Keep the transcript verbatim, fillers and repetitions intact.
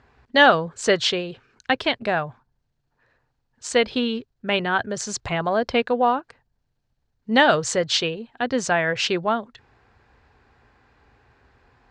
"No," said she, "I can't go." Said he, "May not Missus Pamela take a walk?" "No," said she, "I desire she won't."